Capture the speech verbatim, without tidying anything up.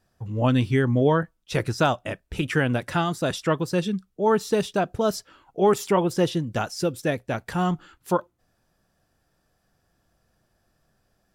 Want to hear more? Check us out at patreon.com slash struggle session or sesh.plus or struggle session dot substack dot com for